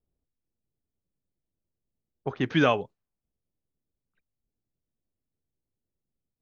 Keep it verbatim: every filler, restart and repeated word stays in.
pour qu'il y ait plus d'arbres.